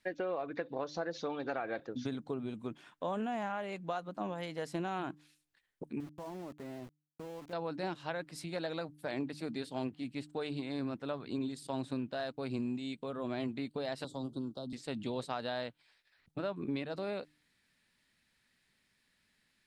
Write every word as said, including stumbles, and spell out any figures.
तो अभी तक बहुत सारे सॉन्ग इधर आ जाते हैं उसके। बिल्कुल बिल्कुल। और ना यार एक बात बताऊं भाई, जैसे ना सॉन्ग होते हैं तो क्या बोलते हैं, हर किसी की अलग अलग फैंटेसी होती है सॉन्ग की। किस कोई हि- मतलब इंग्लिश सॉन्ग सुनता है, कोई हिंदी, कोई रोमांटिक, कोई ऐसा सॉन्ग सुनता है जिससे जोश आ जाए। मतलब मेरा तो